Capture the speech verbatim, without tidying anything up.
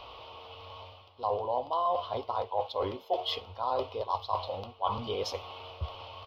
流浪貓喺大角咀福全街嘅垃圾桶搵野食